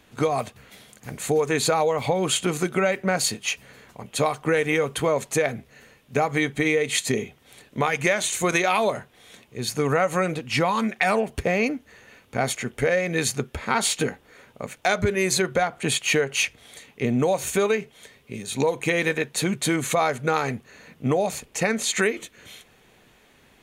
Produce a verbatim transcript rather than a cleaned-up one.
God, and for this hour, host of The Great Message on Talk Radio twelve ten, W P H T. My guest for the hour is the Reverend John L. Payne. Pastor Payne is the pastor of Ebenezer Baptist Church in North Philly. He is located at two two five nine North tenth Street.